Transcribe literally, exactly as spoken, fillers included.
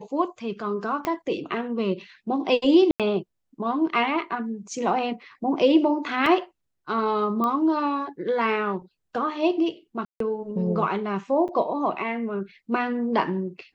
Food thì còn có các tiệm ăn về món Ý nè, món Á, à, xin lỗi em, món Ý, món Thái, ờ, món ờ, Lào, có hết ý. Mặc dù Ừ. gọi là phố cổ Hội An mà mang đậm